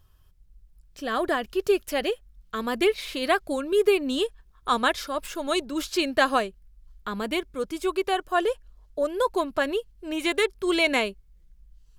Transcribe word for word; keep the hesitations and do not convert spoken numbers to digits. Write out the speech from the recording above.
Cloud আর্কিটেকচারে আমাদের সেরা কর্মীদের নিয়ে আমার সবসময় দুশ্চিন্তা হয়। আমাদের প্রতিযোগিতার ফলে অন্য কোম্পানি নিজেদের তুলে নেয়।